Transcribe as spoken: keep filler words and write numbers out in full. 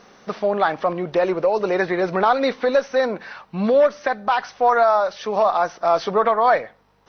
The phone line from New Delhi with all the latest details. Mrinalini, fill us in. More setbacks for uh, Subrata Roy.